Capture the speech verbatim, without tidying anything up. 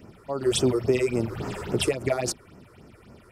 starters who are big, and but you have guys